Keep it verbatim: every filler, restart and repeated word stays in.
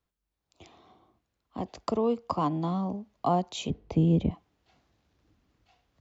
открой канал а четыре